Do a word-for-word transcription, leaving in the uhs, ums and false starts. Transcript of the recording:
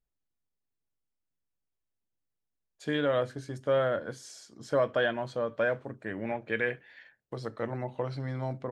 Sí, la verdad es que sí está, es, se batalla, ¿no? Se batalla porque uno quiere pues sacar lo mejor de sí mismo, pero